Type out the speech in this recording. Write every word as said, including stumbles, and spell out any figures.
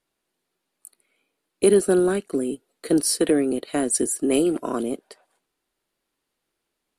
It is unlikely, considering it has his name on it.